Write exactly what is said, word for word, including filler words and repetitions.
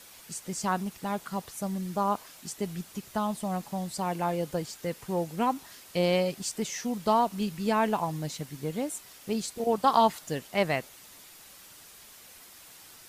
işte şenlikler kapsamında işte bittikten sonra konserler ya da işte program e, işte şurada bir, bir yerle anlaşabiliriz ve işte orada after, evet.